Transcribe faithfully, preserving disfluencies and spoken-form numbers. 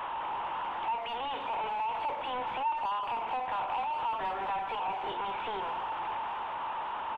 I believe the United Team Singapore can tackle any problem that they have it missing.